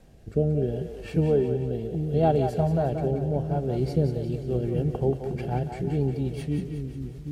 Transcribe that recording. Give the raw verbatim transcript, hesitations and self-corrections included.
庄园是位于美国亚利桑那州莫哈维县的一个人口普查指定地区。